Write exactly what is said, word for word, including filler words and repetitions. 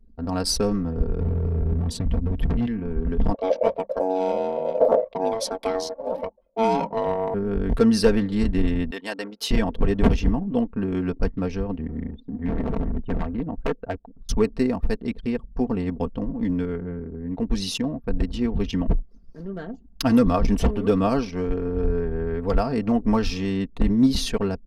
dans la Somme, euh, dans le secteur d'Hauteville, le, le trente et un juin mille neuf cent quinze. Euh, comme ils avaient lié des, des liens d'amitié entre les deux régiments, donc le, le prêtre-major du, du huitième Arguil en fait, a souhaité en fait, écrire pour les Bretons une, une composition en fait, dédiée au régiment. Un hommage. Un hommage, une sorte mmh. d'hommage. Euh, voilà. Et donc moi j'ai été mis sur la